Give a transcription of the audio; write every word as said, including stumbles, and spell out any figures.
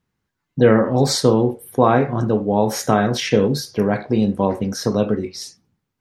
There are also fly-on-the-wall style shows directly involving celebrities.